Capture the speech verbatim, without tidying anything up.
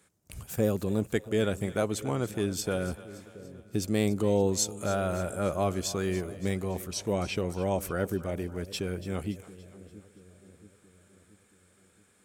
failed Olympic bid. I think that was one of his uh, his main goals. Uh, obviously, main goal for squash overall for everybody. Which uh, you know he